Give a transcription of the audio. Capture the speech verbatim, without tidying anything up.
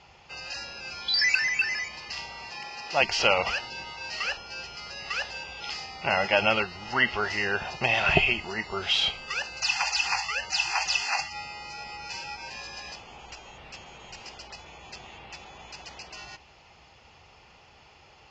Like so. Alright, we got another Reaper here. Man, I hate Reapers.